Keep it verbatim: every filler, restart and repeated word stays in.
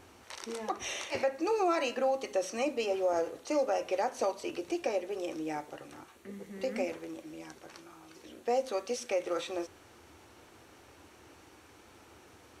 Jā. Bet nu, arī grūti tas nebija, jo cilvēki ir atsaucīgi, tikai ar viņiem jāparunā. Mm-hmm. Tikai ar viņiem jāparunā. Veicot izskaidrošanas